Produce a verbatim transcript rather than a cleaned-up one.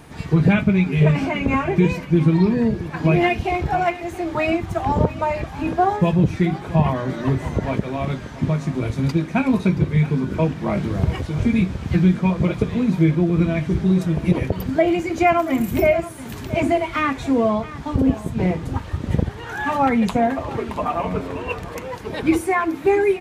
What's happening is Can I hang out there's, there's a little like. I mean, I can't go like this and wave to all of my people. Bubble-shaped car with like a lot of plexiglass, and it kind of looks like the vehicle the Pope rides around. So Judy has been caught, but it's a police vehicle with an actual policeman in it. Ladies and gentlemen, this is an actual policeman. How are you, sir? You sound very